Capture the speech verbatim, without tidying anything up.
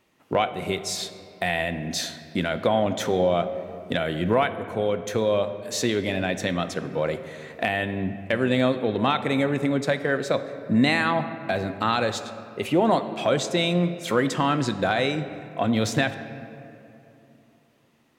write the hits and, you know, go on tour. You know, you'd write, record, tour, see you again in eighteen months, everybody. And everything else, all the marketing, everything would take care of itself. Now, as an artist, if you're not posting three times a day on your Snap,